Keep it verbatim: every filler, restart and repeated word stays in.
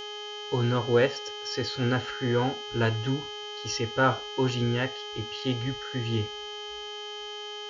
Au nord-ouest, c'est son affluent la Doue qui sépare Augignac et Piégut-Pluviers.